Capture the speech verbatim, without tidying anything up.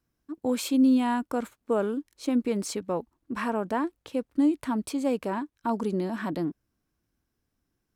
अशिनिया korfball चेम्पियनशिपआव भारतआ खेबनै थामथि जायगा आवग्रिनो हादों।